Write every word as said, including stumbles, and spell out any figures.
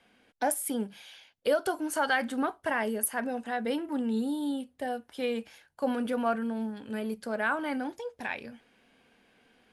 Assim, eu tô com saudade de uma praia, sabe? Uma praia bem bonita, porque como onde eu moro num, no é litoral, né? Não tem praia.